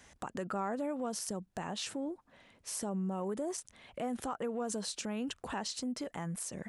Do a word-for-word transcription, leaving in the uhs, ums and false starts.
But the gardener was so bashful, so modest, and thought it was a strange question to answer.